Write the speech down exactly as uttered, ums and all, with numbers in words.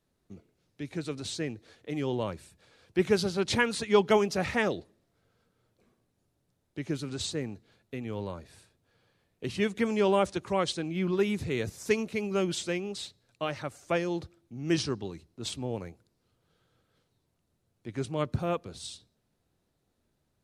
because of the sin in your life. Because there's a chance that you're going to hell because of the sin in your life. If you've given your life to Christ and you leave here thinking those things, I have failed miserably this morning. Because my purpose